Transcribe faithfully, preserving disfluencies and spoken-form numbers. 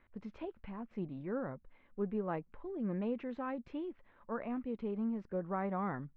But to take Patsy to Europe would be like pulling the Major's eye teeth or amputating his good right arm.